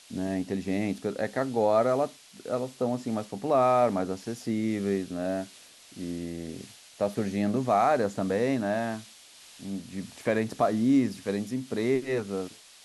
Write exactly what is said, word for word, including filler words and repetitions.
né, inteligentes, é que agora ela, elas estão assim mais popular, mais acessíveis, né? E tá surgindo várias também, né? De diferentes países, diferentes empresas.